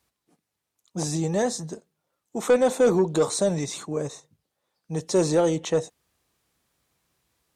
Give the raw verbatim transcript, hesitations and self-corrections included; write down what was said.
Zzin-as-d, ufan afagu n yiɣsan di tekwat, netta ziɣ yečča-ten.